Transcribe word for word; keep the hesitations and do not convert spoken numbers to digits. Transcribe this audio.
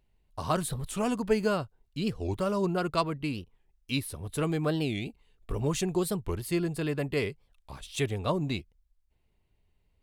ఆరు సంవత్సరాలకు పైగా ఈ హోదాలో ఉన్నారు కాబట్టి, ఈ సంవత్సరం మిమ్మల్ని ప్రమోషన్ కోసం పరిశీలించలేదంటే ఆశ్చర్యంగా ఉంది.